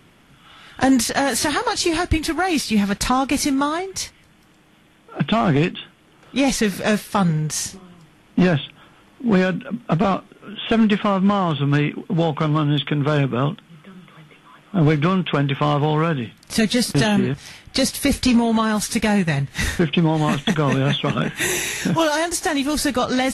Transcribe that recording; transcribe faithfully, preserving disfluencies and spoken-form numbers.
And uh, so how much are you hoping to raise? Do you have a target in mind? A target? Yes, of, of funds. Yes. We had about seventy-five miles of me walk on this conveyor belt. And we've done twenty-five already. So just um, just fifty more miles to go then? fifty more miles to go, that's right. Well, I understand you've also got Les